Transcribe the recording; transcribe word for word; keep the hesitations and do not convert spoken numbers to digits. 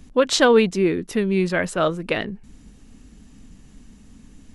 What shall we do to amuse ourselves again?